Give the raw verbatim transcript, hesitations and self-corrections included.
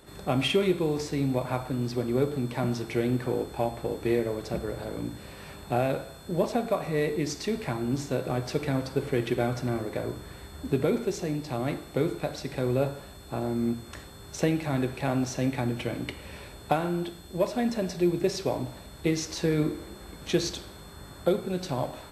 I'm sure you've all seen what happens when you open cans of drink or pop or beer or whatever at home. Uh, what I've got here is two cans that I took out of the fridge about an hour ago. They're both the same type, both Pepsi Cola, um, same kind of can, same kind of drink. And what I intend to do with this one is to just open the top,